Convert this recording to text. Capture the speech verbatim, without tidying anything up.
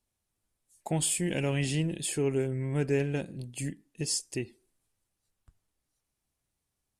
Conçu à l'origine sur le modèle du St.